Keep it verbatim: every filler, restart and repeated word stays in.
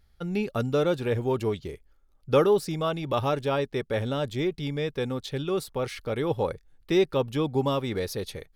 ની અંદર જ રહેવો જોઈએ. દડો સીમાની બહાર જાય તે પહેલાં જે ટીમે તેનો છેલ્લો સ્પર્શ કર્યો હોય તે કબજો ગુમાવી બેસે છે.